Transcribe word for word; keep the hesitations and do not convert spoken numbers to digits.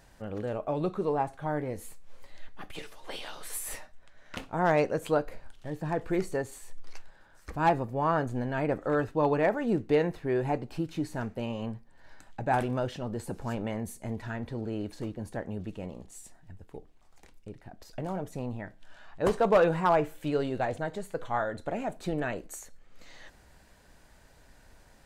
A little. Oh, look who the last card is. My beautiful Leos. All right, let's look. There's the High Priestess. Five of Wands and the Knight of Earth. Well, whatever you've been through had to teach you something about emotional disappointments and time to leave so you can start new beginnings. I have the Fool. Eight of Cups. I know what I'm seeing here. I always go by how I feel, you guys, not just the cards, but I have two Knights.